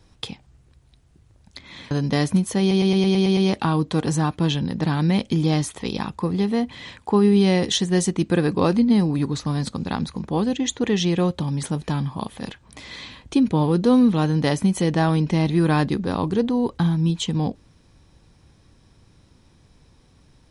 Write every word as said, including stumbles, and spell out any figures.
Desnica je autor zapažene drame Ljestve Jakovljeve, koju je šezdeset prve godine u Jugoslovenskom dramskom pozorištu režirao Tomislav Tannhofer. Tim povodom Vladan Desnica je dao intervju Radiju Beogradu, a mi ćemo